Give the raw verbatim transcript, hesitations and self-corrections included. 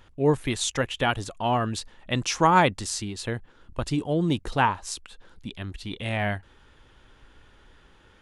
Orpheus stretched out his arms and tried to seize her, but he only clasped the empty air.